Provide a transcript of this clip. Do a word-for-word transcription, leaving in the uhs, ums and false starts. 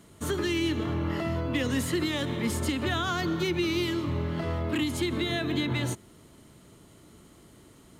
Белый свет без тебя не бил, при тебе в небес.